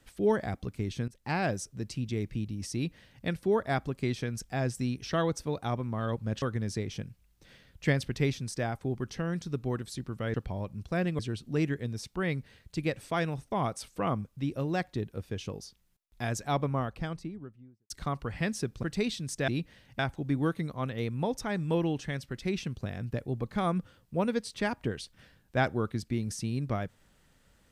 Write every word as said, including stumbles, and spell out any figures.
four applications as the T J P D C, and four applications as the Charlottesville-Albemarle Metro Organization. Transportation staff will return to the Board of Supervisors Metropolitan Planning Officers later in the spring to get final thoughts from the elected officials. As Albemarle County reviews its comprehensive transportation staff will be working on a multimodal transportation plan that will become one of its chapters. That work is being seen by